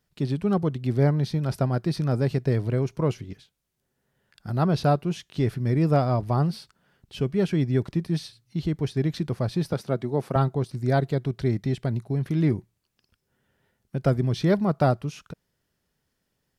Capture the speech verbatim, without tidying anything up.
και ζητούν από την κυβέρνηση να σταματήσει να δέχεται Εβραίους πρόσφυγες. Ανάμεσά τους και η εφημερίδα Avance, της οποίας ο ιδιοκτήτης είχε υποστηρίξει το φασίστα στρατηγό Φράνκο στη διάρκεια του τριετή Ισπανικού εμφυλίου. Με τα δημοσιεύματά τους